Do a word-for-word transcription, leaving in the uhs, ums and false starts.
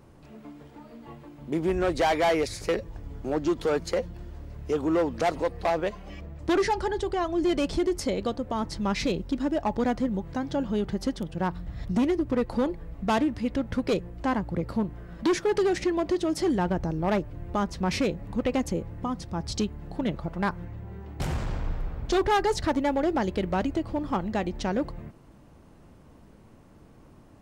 বিভিন্ন জায়গায় এসছে, মজুত হয়েছে, এগুলো উদ্ধার করতে হবে। পরিসংখ্যান চোখে আঙুল দিয়ে দেখিয়ে দিচ্ছে গত পাঁচ মাসে কিভাবে অপরাধের মুক্তাঞ্চল হয়ে উঠেছে চুঁচুড়া। দিনে দুপুরে খুন, বাড়ির ভেতর ঢুকে তাড়া করে খুন। দুষ্কৃতী গোষ্ঠীর মধ্যে চলছে লাগাতার লড়াই। পাঁচ মাসে ঘটে গেছে পাঁচ পাঁচটি খুনের ঘটনা। চৌঠা আগস্ট খাদিনা মোড়ে মালিকের বাড়িতে খুন হন গাড়ির চালক